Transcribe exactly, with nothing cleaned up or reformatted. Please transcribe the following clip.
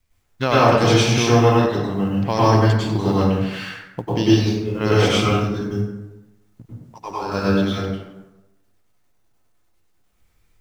Ya arkadaşım şu olarak da kullanıyor. Powerbank'ini kullanıyor. O bir araçlarda gibi. O da bayağı güzel.